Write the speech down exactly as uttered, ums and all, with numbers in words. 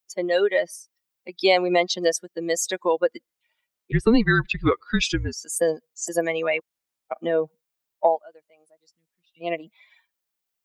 to notice. Again, we mentioned this with the mystical, but the, there's something very particular about Christian mysticism anyway. I don't know all other things. I just know Christianity.